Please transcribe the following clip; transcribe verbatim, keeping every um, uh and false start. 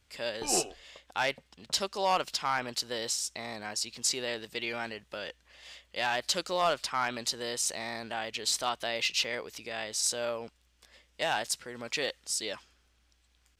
because I took a lot of time into this, and as you can see there, the video ended, but yeah, I took a lot of time into this, and I just thought that I should share it with you guys. So yeah, that's pretty much it. See ya.